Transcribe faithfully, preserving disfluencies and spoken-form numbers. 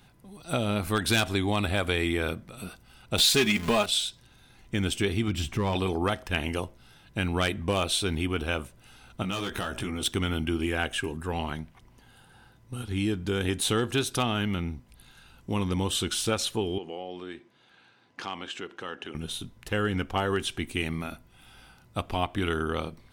Uh, for example, if you want to have a, a a city bus in the street, he would just draw a little rectangle and write bus, and he would have another cartoonist come in and do the actual drawing. But he had uh, he'd served his time, and one of the most successful of all the comic strip cartoonists. Terry and the Pirates became uh, a popular uh,